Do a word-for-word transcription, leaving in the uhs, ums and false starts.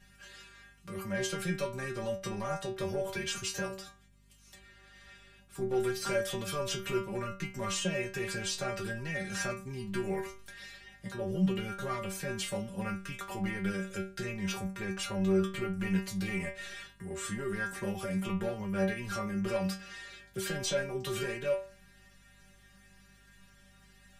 De burgemeester vindt dat Nederland te laat op de hoogte is gesteld. Voetbalwedstrijd van de Franse club Olympique Marseille tegen Stade Rennais gaat niet door. Enkele honderden kwade fans van Olympique probeerden het trainingscomplex van de club binnen te dringen. Door vuurwerk vlogen enkele bomen bij de ingang in brand. De fans zijn ontevreden.